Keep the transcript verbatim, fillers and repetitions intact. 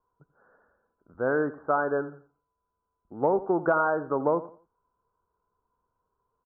Very exciting. Local guys, the local